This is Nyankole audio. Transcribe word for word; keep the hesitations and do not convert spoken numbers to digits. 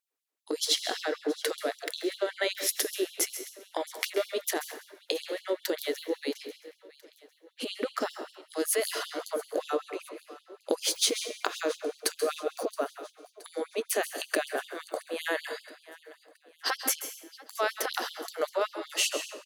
aha ruguuto rwa Yellow Knife Street omu kilomita emwe n'obutonyezi bubiri. Hinduka oze aha mukono gwa buryo ohikye aha ruguuto rwa Bukoba omu mita igana makumi ana. Hati kwata aha mukono gwa bumosho